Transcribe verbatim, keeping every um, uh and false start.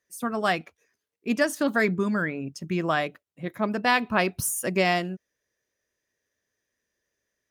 sort of like it does feel very boomery to be like, here come the bagpipes again.